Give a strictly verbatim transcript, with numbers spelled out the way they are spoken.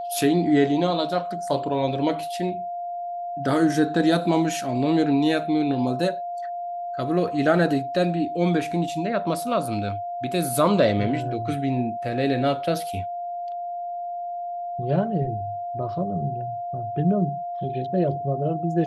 Şeyin üyeliğini alacaktık faturalandırmak için. Daha ücretler yatmamış. Anlamıyorum niye yatmıyor normalde. Kablo ilan edildikten bir on beş gün içinde yatması lazımdı. Bir de zam da yememiş. Hmm. dokuz bin T L ile ne yapacağız ki? Yani bakalım ya. Ha, bilmiyorum. Ücretle yapmadılar. Biz de